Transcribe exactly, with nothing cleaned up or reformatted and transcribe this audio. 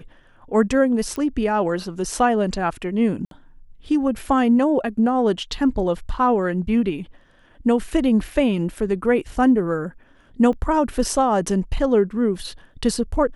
or during the sleepy hours of the silent afternoon, he would find no acknowledged temple of power and beauty, no fitting fane for the great thunderer, no proud facades and pillared roofs to support